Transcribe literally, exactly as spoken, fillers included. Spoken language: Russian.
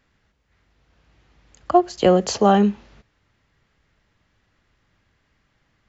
как сделать слайм